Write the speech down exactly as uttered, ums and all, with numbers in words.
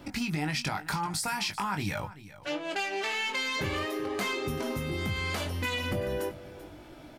p vanish dot com slash audio.